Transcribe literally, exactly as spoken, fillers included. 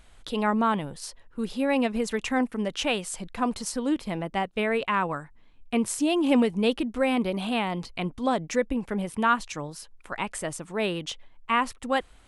King Armanus, who hearing of his return from the chase had come to salute him at that very hour, and seeing him with naked brand in hand and blood dripping from his nostrils, for excess of rage, asked what